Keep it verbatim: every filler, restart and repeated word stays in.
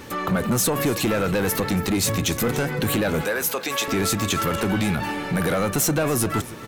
Кмет на София от хиляда деветстотин тридесет и четвърта до хиляда деветстотин четиридесет и четвърта година. Наградата се дава за